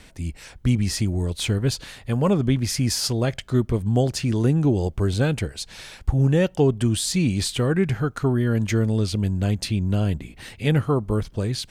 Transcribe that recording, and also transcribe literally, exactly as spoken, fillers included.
the B B C World Service, and one of the B B C's select group of multilingual presenters. Puneko Dusi started her career in journalism in nineteen ninety in her birthplace,